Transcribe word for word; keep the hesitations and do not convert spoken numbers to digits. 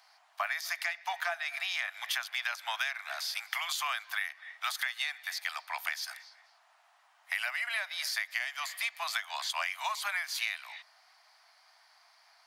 Parece que hay poca alegría en muchas vidas modernas, incluso entre los creyentes que lo profesan. Y la Biblia dice que hay dos tipos de gozo. Hay gozo en el cielo